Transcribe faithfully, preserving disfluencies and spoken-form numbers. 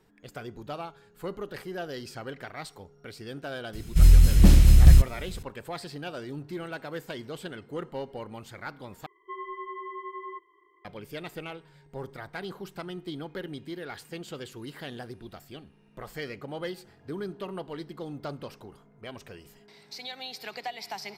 Esta diputada fue protegida de Isabel Carrasco, presidenta de la Diputación de Elche. La recordaréis porque fue asesinada de un tiro en la cabeza y dos en el cuerpo por Montserrat González, la Policía Nacional, por tratar injustamente y no permitir el ascenso de su hija en la Diputación. Procede, como veis, de un entorno político un tanto oscuro. Veamos qué dice. Señor ministro, ¿qué tal estás?